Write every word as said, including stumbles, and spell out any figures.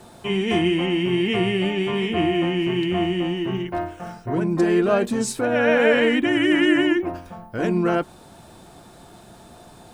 When daylight is fading and wrapped